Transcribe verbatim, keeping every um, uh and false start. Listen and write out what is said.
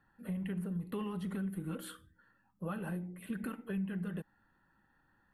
painted the mythological figures, while Hilker painted the